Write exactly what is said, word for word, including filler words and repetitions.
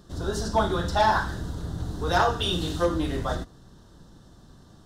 So this is going to attack without being depropionated by